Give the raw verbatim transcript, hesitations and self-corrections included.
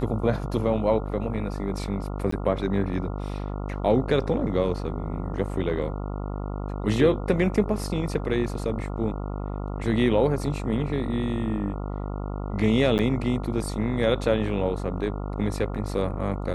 por completo vai um, algo que vai morrendo, assim, vai deixando de fazer parte da minha vida. Algo que era tão legal, sabe? Já foi legal. Hoje eu também não tenho paciência pra isso, sabe? Tipo, joguei LoL recentemente e ganhei a lane, ganhei tudo assim, era challenge no LoL, sabe? Daí eu comecei a pensar, ah, cara,